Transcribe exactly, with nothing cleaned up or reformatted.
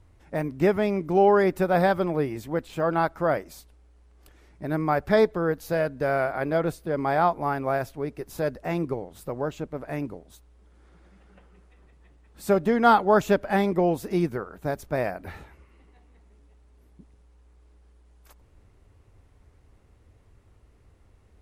and giving glory to the heavenlies, which are not Christ. And in my paper it said, uh, I noticed in my outline last week, it said angels, the worship of angels. So do not worship angels either. That's bad.